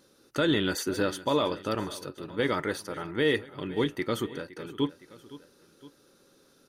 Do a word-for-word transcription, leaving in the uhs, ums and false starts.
Tallinlaste seas palavalt armastatud vegan restoran V on Wolti kasutajatele tuttav.